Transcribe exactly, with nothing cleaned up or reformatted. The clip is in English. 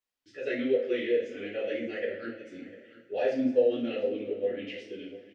It's 'cause I know what Play is, and I know that he's not gonna hurt the team. Wiseman's the one that I'm a little bit more interested in.